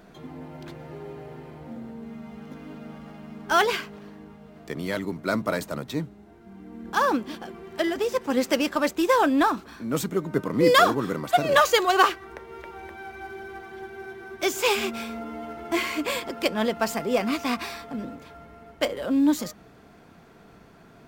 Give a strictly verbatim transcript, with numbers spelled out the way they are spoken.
Hola. ¿Tenía algún plan para esta noche? Oh, ¿lo dice por este viejo vestido o no? No se preocupe por mí, no, puedo volver más tarde. ¡No se mueva! Sé que no le pasaría nada, pero no sé...